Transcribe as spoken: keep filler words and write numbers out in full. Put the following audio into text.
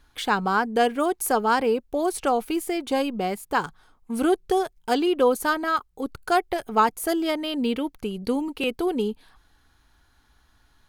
રિક્ષામાં દરરોજ સવારે પોસ્ટ ઑફિસે જઈ બેસતા વૃદ્ધ અલી ડોસાના ઉત્કટ વાત્સલ્યને નિરૂપતી ધૂમકેતુની